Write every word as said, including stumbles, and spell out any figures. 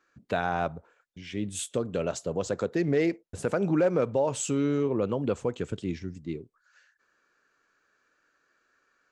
table. J'ai du stock de Last of Us à côté, mais Stéphane Goulet me bat sur le nombre de fois qu'il a fait les jeux vidéo.